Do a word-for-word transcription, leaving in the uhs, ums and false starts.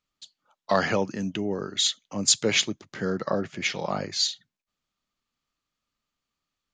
are held indoors on specially prepared artificial ice.